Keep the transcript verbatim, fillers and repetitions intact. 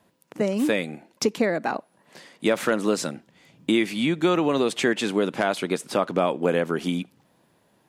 thing, thing to care about. Yeah, friends, listen. If you go to one of those churches where the pastor gets to talk about whatever he